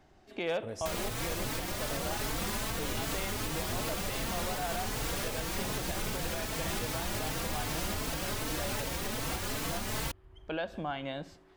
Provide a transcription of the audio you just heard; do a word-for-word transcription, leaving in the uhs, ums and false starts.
Square और वो square को चेंज करेगा। तो यहाँ पे दोनों का सेम ओवर आ रहा है, सेवेंटीन को टेन पे डिवाइड करेंगे बाद माइनस प्लस माइनस